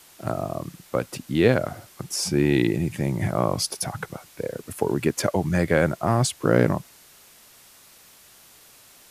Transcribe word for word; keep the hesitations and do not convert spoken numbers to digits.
Um, but yeah, let's see. Anything else to talk about there before we get to Omega and Ospreay? I don't